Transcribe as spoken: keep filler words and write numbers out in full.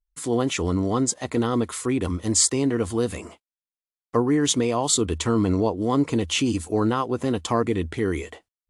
influential in one's economic freedom and standard of living. Arrears may also determine what one can achieve or not within a targeted period.